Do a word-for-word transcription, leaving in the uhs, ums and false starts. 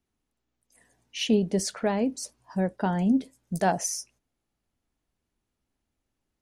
She describes her kind thus.